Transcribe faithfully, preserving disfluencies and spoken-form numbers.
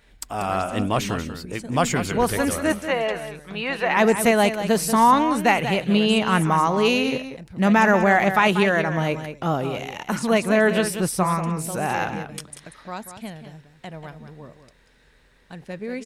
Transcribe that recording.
Uh, and mushrooms. mushrooms. It, mushrooms well, since this is music, I would say like the songs that hit me on Molly, no matter where, if I hear it, I'm like, oh yeah. Like they're just the songs. Uh, across Canada and around the world. On February